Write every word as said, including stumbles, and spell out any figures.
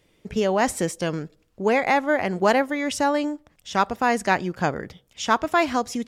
P O S system, wherever and whatever you're selling, Shopify's got you covered. Shopify helps you